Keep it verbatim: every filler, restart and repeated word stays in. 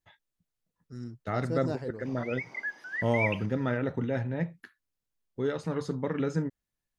امم. انت عارف بقى، شكلها بنروح حلوة. نجمع العيله. اه، بنجمع العيله كلها هناك. وهي اصلا راس البر لازم